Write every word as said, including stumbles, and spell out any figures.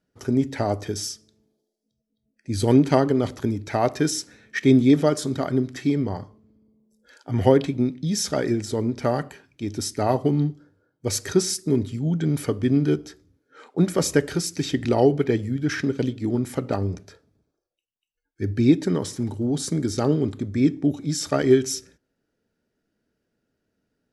Trinitatis. Die Sonntage nach Trinitatis stehen jeweils unter einem Thema. Am heutigen Israel-Sonntag geht es darum, was Christen und Juden verbindet und was der christliche Glaube der jüdischen Religion verdankt. Wir beten aus dem großen Gesang- und Gebetbuch Israels